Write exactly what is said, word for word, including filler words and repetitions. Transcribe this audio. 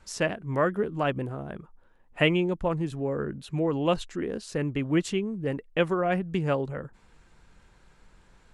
sat Margaret Liebenheim, hanging upon his words, more lustrous and bewitching than ever I had beheld her.